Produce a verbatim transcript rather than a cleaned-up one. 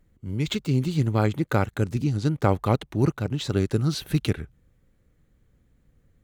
مےٚ چھ تہنٛد ینہٕ واجنہ کارکردگی ہنٛزن توقعات پورٕ کرنٕچ صلٲحیتن ہنٛز فکر۔